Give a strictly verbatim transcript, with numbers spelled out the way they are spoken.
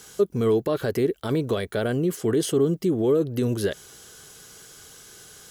वळख मेळोवपाखातीर आमी गोंयकारांनी फुडें सरून ती वळख दिवंक जाय.